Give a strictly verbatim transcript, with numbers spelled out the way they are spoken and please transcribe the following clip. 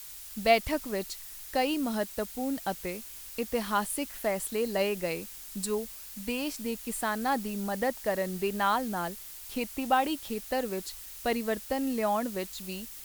ਬੈਠਕ ਵਿੱਚ ਕਈ ਮਹੱਤਵਪੂਰਨ ਅਤੇ ਇਤਿਹਾਸਿਕ ਫੈਸਲੇ ਲਏ ਗਏ ਜੋ ਦੇਸ਼ ਦੇ ਕਿਸਾਨਾਂ ਦੀ ਮਦਦ ਕਰਨ ਦੇ ਨਾਲ ਨਾਲ ਖੇਤੀਬਾੜੀ ਖੇਤਰ ਵਿੱਚ ਪਰਿਵਰਤਨ ਲਿਆਉਣ ਵਿੱਚ ਵੀ